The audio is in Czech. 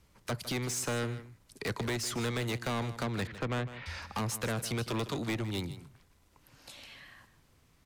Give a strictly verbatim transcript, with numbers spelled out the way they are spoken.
tak tím se jakoby suneme někam, kam nechceme a ztrácíme tohleto uvědomění.